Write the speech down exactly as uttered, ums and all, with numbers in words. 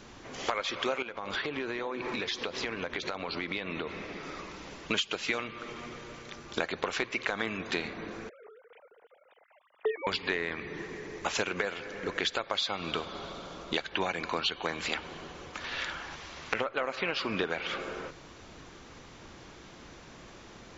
para situar el Evangelio de hoy y la situación en la que estamos viviendo. Una situación en la que proféticamente hemos de hacer ver lo que está pasando y actuar en consecuencia. La oración es un deber.